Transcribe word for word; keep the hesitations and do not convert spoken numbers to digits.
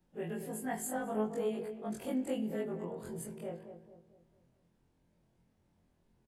Rwy'n wythnos nesaf ar ôl deg, ond cyn deuddeg o gloch yn sicr.